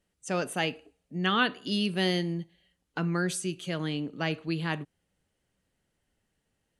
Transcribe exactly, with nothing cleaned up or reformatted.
So it's like not even a mercy killing like we had